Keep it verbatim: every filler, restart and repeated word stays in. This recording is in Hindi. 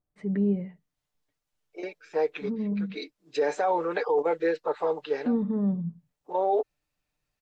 से भी है। एग्जैक्टली